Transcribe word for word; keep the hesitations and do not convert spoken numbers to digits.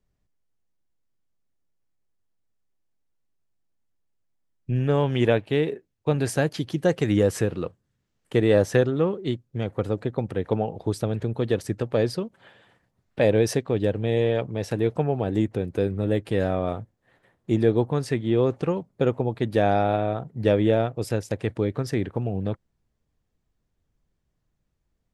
No, mira que cuando estaba chiquita quería hacerlo. Quería hacerlo y me acuerdo que compré como justamente un collarcito para eso, pero ese collar me, me salió como malito, entonces no le quedaba. Y luego conseguí otro, pero como que ya, ya había, o sea, hasta que pude conseguir como uno